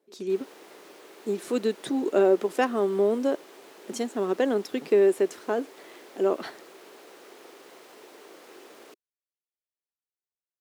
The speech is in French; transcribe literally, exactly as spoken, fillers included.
Équilibre. Il faut de tout euh, pour faire un monde. Tiens, ça me rappelle un truc, euh, cette phrase. Alors...